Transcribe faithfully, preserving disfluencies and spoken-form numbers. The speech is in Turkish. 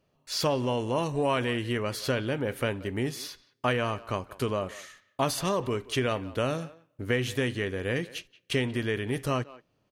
sallallahu aleyhi ve sellem Efendimiz ayağa kalktılar. Ashab-ı kiram da vecde gelerek kendilerini takip